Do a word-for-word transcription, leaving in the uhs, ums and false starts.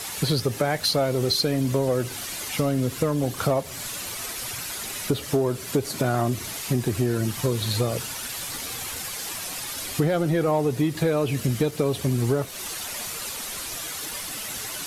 This is the back side of the same board, showing the thermal cup. This board fits down into here and closes up. We haven't hit all the details. You can get those from the ref